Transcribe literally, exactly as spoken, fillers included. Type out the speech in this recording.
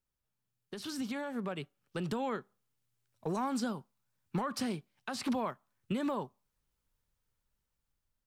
This was the year, everybody. Lindor, Alonso, Marte, Escobar, Nimmo.